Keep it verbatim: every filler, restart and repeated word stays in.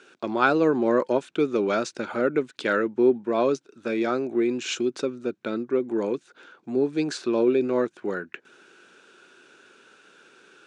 A mile or more off to the west, a herd of caribou browsed the young green shoots of the tundra growth, moving slowly northward.